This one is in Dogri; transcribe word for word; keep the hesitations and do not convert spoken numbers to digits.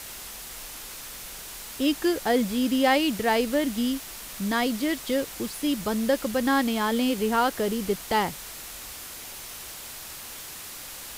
इक अल्जीरियाई ड्राइवर गी नाइजर च उस्सी बंधक बनाने आह्‌लें रिहा करी दित्ता ऐ।